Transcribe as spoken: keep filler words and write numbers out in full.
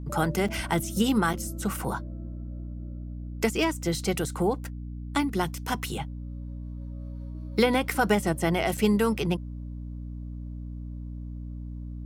konnte als jemals zuvor. Das erste Stethoskop, ein Blatt Papier. Laennec verbessert seine Erfindung in den